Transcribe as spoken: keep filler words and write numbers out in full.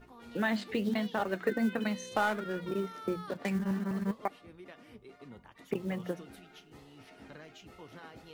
mais pigmentada, porque eu tenho também sardas e isso, e eu tenho pigmentação.